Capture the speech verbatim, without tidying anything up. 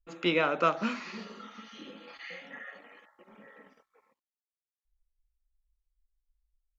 spiegata.